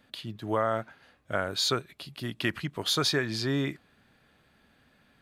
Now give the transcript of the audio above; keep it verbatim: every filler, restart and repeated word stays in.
qui doit, euh, so, qui, qui, qui est pris pour socialiser